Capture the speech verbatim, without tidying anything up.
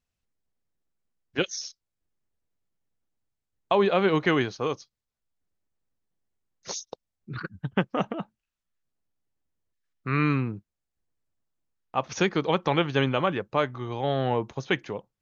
Yes. Ah oui, ah oui, ok, oui, ça date. Hmm. Après, c'est vrai que, en fait, t'enlèves Lamine Yamal, il n'y a pas grand euh, prospect, tu vois.